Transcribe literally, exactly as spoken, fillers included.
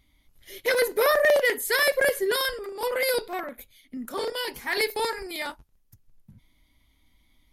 He was buried at Cypress Lawn Memorial Park in Colma, California.